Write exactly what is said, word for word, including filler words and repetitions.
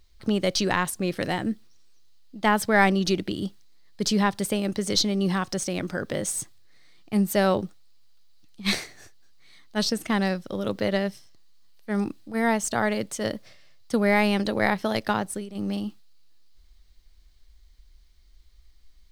me that you ask me for them. That's where I need you to be. But you have to stay in position and you have to stay in purpose. And so that's just kind of a little bit of from where I started to, to where I am, to where I feel like God's leading me.